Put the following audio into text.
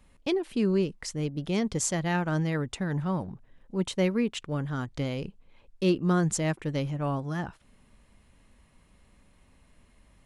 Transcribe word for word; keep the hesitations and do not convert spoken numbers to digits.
In a few weeks they began to set out on their return home, which they reached one hot day, eight months after they had all left.